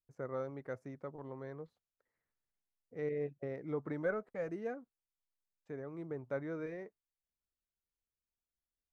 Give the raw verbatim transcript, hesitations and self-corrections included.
encerrado en mi casita por lo menos. Eh, eh, lo primero que haría sería un inventario de